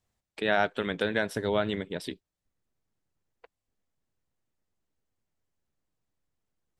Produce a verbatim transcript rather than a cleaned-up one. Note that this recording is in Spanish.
que actualmente han sacado animes y así.